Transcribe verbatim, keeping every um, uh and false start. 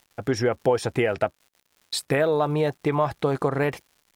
pysyä poissa tieltä. Stella mietti, mahtoiko Red